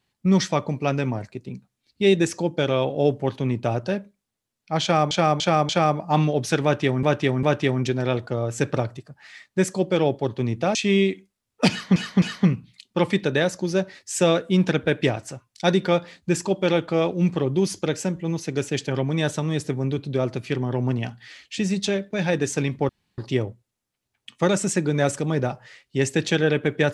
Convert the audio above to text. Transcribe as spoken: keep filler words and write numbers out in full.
nu-și fac un plan de marketing. Ei descoperă o oportunitate, așa, așa, așa, așa am observat eu, învat eu, învat eu în general că se practică. Descoperă o oportunitate și profită de ea, scuze, să intre pe piață. Adică descoperă că un produs, spre exemplu, nu se găsește în România sau nu este vândut de o altă firmă în România. Și zice, păi haide să-l import eu. Fără să se gândească, măi da, este cerere pe piață